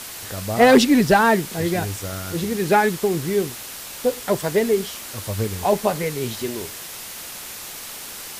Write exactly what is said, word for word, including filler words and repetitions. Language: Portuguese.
Acabar. É os grisalhos, tá ligado? Grisalhos. Os grisalhos que estão vivos. Alfavelês. Alfavelês. Alfavelês de novo.